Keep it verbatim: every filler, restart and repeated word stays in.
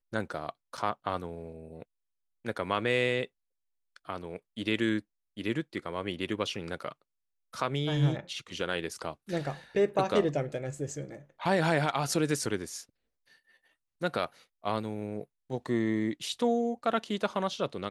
なんか、か、あのーなんか豆、あの、入れる、入れるっていうか豆入れる場所になんか、紙はいはい。敷くじゃないですか。なんか、ペーパーフィルなんか、ターみたいなやつですよね。はいはいはい、あ、それです、それです。なんか、あのー僕、人から聞いた話だと、